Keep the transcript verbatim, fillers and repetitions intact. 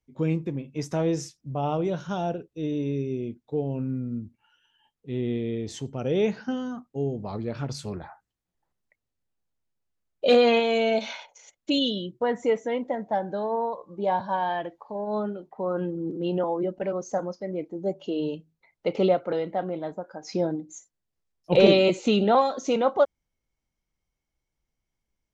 Cuénteme, esta vez va a viajar eh, con eh, su pareja o va a viajar sola? Eh, sí, pues sí estoy intentando viajar con, con mi novio, pero estamos pendientes de que, de que le aprueben también las vacaciones. Ok, Eh, si no, si no,